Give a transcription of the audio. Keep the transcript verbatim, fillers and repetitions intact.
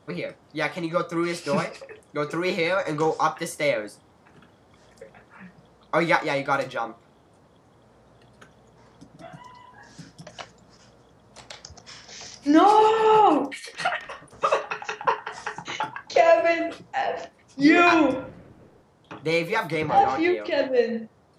Right here. Yeah, can you go through this door? Go through here and go up the stairs. Oh, yeah, yeah, you gotta jump. No! Kevin, F you! Dave, you have game mode, don't you? F you, Kevin.